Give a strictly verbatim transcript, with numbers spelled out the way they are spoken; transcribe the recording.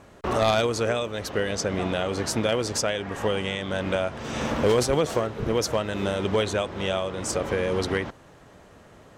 Uh, it was a hell of an experience. I mean, I was ex I was excited before the game, and uh, it was it was fun. It was fun, and uh, the boys helped me out and stuff. It was great.